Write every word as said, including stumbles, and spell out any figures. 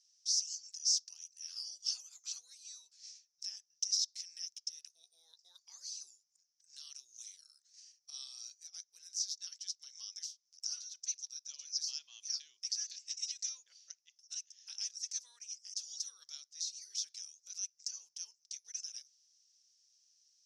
seen this by now. How how are you that disconnected, or, or, or are you not aware? Uh, I, and this is not just my mom. There's thousands of people that, that no, do this. No, it's my mom, yeah, too. Exactly. And, and you go, right. like, I, I think I've already told her about this years ago. Like, no, don't get rid of that. I,